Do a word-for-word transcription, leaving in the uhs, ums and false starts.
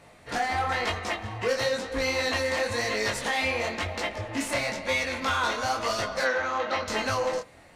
Harry, with his pen is in his hand, he said, Betty's my lover, girl, don't you know?